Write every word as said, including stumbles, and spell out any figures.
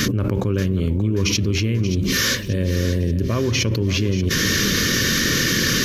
na pokolenie, miłość do ziemi, dbałość o tą ziemię.